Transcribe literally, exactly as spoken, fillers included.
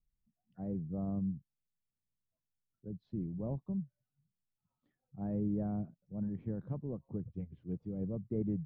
I've, um, let's see, welcome. I uh, wanted to share a couple of quick things with you. I've updated